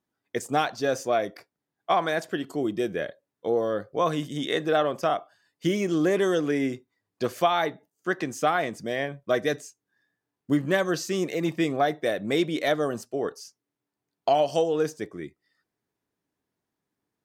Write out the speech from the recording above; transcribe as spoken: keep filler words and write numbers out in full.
It's not just like, oh man, that's pretty cool, he did that. Or, well, he he ended out on top. He literally defied freaking science, man. Like that's, we've never seen anything like that, maybe ever in sports, all holistically.